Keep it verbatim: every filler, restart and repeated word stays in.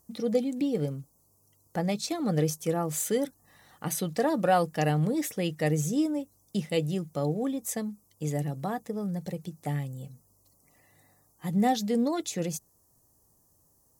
трудолюбивым. По ночам он растирал сыр, а с утра брал коромысла и корзины и ходил по улицам и зарабатывал на пропитание. Однажды ночью